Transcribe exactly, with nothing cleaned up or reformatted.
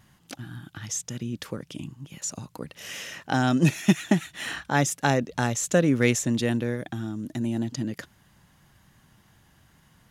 Uh, I study twerking. Yes, awkward. Um, I, I, I study race and gender um, and the unintended